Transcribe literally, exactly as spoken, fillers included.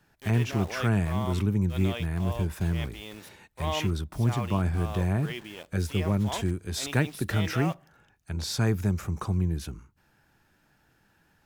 Angela Tran was living in Vietnam with her family, and she was appointed by her dad as the one to escape the country and save them from communism.